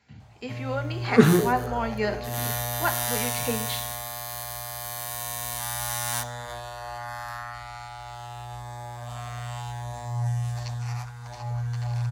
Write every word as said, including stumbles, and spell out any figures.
If you only had one more year to live, what would you change?